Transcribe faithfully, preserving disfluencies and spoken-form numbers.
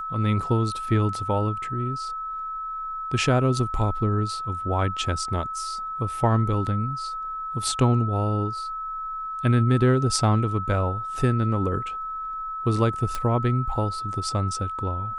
on the enclosed fields of olive trees, the shadows of poplars, of wide chestnuts, of farm buildings, of stone walls, and in midair the sound of a bell, thin and alert, was like the throbbing pulse of the sunset glow.